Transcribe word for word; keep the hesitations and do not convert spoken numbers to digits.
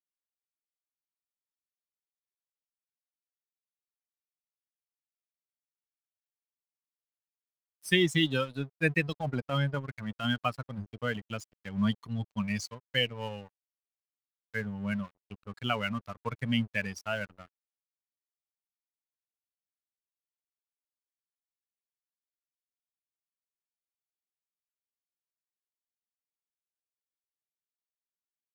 Sí, sí, yo yo te entiendo completamente porque a mí también me pasa con ese tipo de películas que uno hay como con eso, pero pero bueno, yo creo que la voy a anotar porque me interesa de verdad.